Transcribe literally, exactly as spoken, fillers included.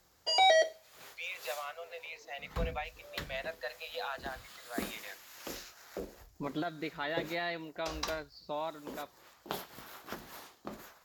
वीर जवानों ने, वीर सैनिकों ने भाई कितनी मेहनत करके ये आजादी दिलवाई है। मतलब दिखाया गया है उनका उनका शौर्य, उनका